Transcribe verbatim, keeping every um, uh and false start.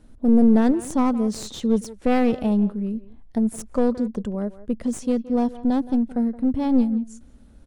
When the nun saw this, she was very angry, and scolded the dwarf because he had left nothing for her companions.